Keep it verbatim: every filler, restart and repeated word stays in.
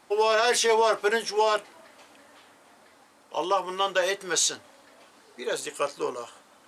Var, her şey var, pirinç var. Allah bundan da etmesin. Biraz dikkatli olalım.